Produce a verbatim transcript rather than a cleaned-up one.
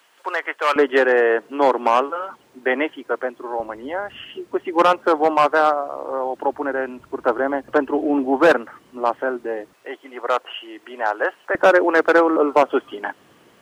Spune că este o alegere normală, benefică pentru România și cu siguranță vom avea o propunere în scurtă vreme pentru un guvern la fel de echilibrat și bine ales, pe care U N P R-ul îl va susține.